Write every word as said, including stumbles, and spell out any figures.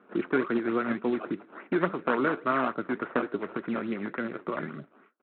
и что вы хотите взамен получить. И вас отправляют на какие-то сайты вот с этими обменниками виртуальными.